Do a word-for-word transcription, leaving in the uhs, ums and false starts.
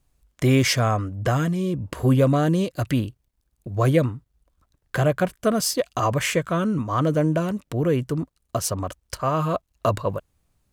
तेषां दाने भूयमाने अपि वयं करकर्तनस्य आवश्यकान् मानदण्डान् पूरयितुम् असमर्थाः अभवन्।